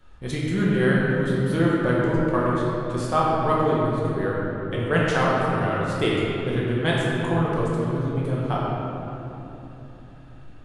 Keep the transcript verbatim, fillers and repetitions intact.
As he drew near, he was observed by both parties to stop abruptly in his career and wrench out from around a stake that had been meant for the corner post to immediately become hot.